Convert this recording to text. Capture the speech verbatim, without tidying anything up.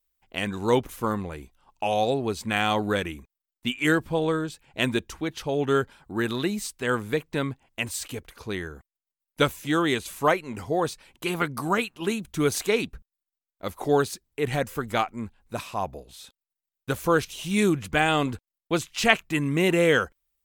and roped firmly. All was now ready. The ear pullers and the twitch holder released their victim and skipped clear. The furious, frightened horse gave a great leap to escape. Of course, it had forgotten the hobbles. The first huge bound was checked in midair.